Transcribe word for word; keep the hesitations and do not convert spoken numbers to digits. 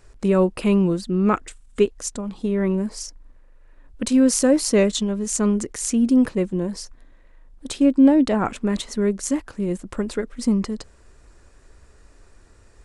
The old king was much vexed on hearing this, but he was so certain of his son's exceeding cleverness that he had no doubt matters were exactly as the prince represented.